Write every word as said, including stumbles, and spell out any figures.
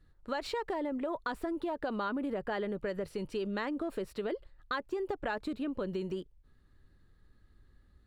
వర్షాకాలంలో అసంఖ్యాక మామిడి రకాలను ప్రదర్శించే మ్యాంగో ఫెస్టివల్ అత్యంత ప్రాచుర్యం పొందింది.